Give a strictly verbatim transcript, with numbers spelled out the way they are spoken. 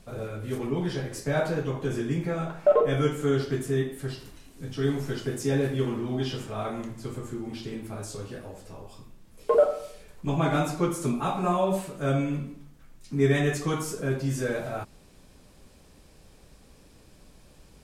äh, virologischer Experte, Doktor Selinka. Er wird für, spezie für, Entschuldigung, für spezielle virologische Fragen zur Verfügung stehen, falls solche auftauchen. Nochmal ganz kurz zum Ablauf. Ähm, wir werden jetzt kurz äh, diese äh,